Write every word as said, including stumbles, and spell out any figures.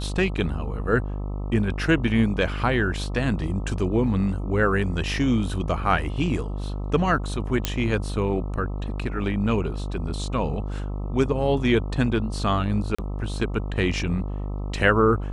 mistaken, however, in attributing the higher standing to the woman wearing the shoes with the high heels, the marks of which he had so particularly noticed in the snow, with all the attendant signs of precipitation, terror,